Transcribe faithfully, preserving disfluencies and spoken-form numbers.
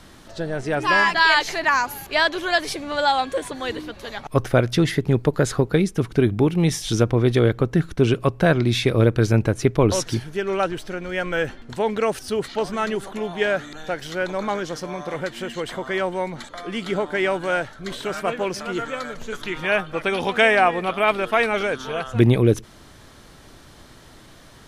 Doświadczenia z jazdą? Tak, pierwszy raz. Ja dużo razy się wywalałam, to są moje doświadczenia. Otwarcie uświetnił pokaz hokeistów, których burmistrz zapowiedział jako tych, którzy otarli się o reprezentację Polski. Od wielu lat już trenujemy w Wągrowcu, w Poznaniu w klubie, także no, mamy za sobą trochę przeszłość hokejową, ligi hokejowe, mistrzostwa Polski. Namawiamy wszystkich, nie? Do tego hokeja, bo naprawdę fajna rzecz. Nie? By nie ulec